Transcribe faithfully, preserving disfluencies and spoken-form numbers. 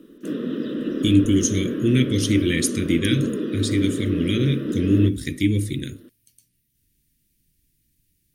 Incluso una posible estadidad ha sido formulada como un objetivo final.